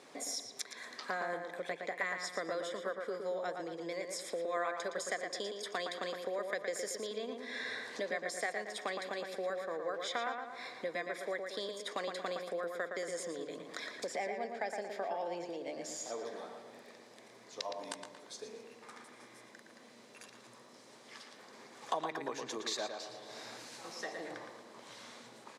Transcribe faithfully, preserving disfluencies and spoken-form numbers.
Uh, I would like to ask for a motion for approval of the meeting minutes for October seventeenth, twenty twenty-four for a business meeting, November seventh, twenty twenty-four for a workshop, November fourteenth, twenty twenty-four for a business meeting. Was everyone present for all of these meetings? I was not, so I'll be abstaining. I'll make a motion to accept. I'll second it.